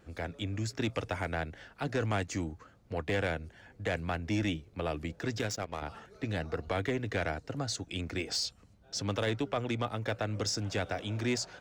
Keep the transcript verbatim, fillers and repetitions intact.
mengembangkan industri pertahanan agar maju, modern, dan mandiri melalui kerjasama dengan berbagai negara termasuk Inggris. Sementara itu, Panglima Angkatan Bersenjata Inggris